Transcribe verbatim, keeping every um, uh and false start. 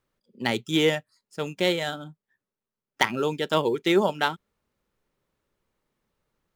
này kia, xong cái, ơ, tặng luôn cho tô hủ tiếu hôm đó.